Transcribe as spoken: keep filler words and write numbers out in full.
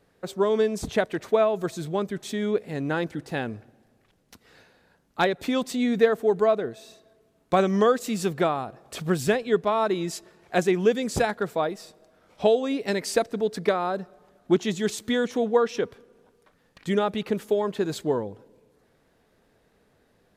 That's Romans chapter twelve, verses one through two and nine through ten. I appeal to you, therefore, brothers, by the mercies of God, to present your bodies as a living sacrifice, holy and acceptable to God, which is your spiritual worship. Do not be conformed to this world,